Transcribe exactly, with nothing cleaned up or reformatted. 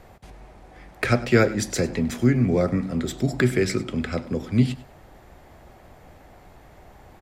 Katja ist seit dem frühen Morgen an das Buch gefesselt und hat noch nicht